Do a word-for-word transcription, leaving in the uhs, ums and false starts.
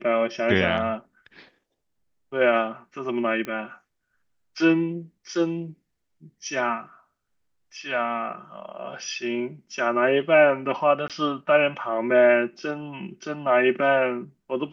让我想对呀，想啊，对啊，这怎么来一半？真真假假啊，行，假拿一半的话，那是单人旁呗，真真拿一半，我都